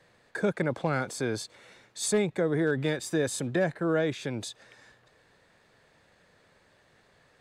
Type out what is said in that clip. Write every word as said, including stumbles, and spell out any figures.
cooking appliances, sink over here against this, some decorations.